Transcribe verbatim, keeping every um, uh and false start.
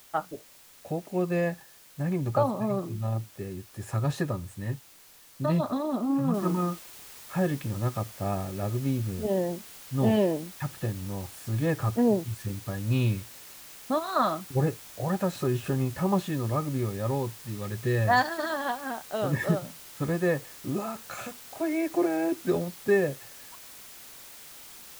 あ、高校で何部う活入ろんうん。うかなって言って探してたんですね。うんで、たまうんうん。たま入る気のなかったラグビー部うん。のうん。キャプテンのすげえかっうん。こいい先輩に、あ俺、俺たちと一緒に魂のラグビーをやろうって言われあ。て、ああ。それ、うんうん。それで、うわ、かっこいいこれって思って、